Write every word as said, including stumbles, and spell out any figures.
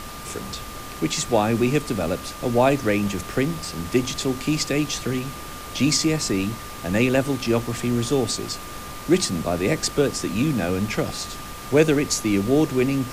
different, which is why we have developed a wide range of print and digital Key Stage three, G C S E and A-level geography resources, written by the experts that you know and trust. Whether it's the award-winning